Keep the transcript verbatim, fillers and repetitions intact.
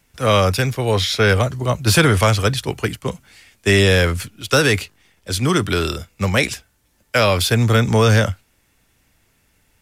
at tænde for vores uh, radioprogram. Det sætter vi faktisk rigtig stor pris på. Det er stadigvæk... Altså, nu er det blevet normalt at sende på den måde her.